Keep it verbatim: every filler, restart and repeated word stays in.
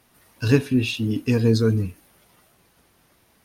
Réfléchis et raisonnez.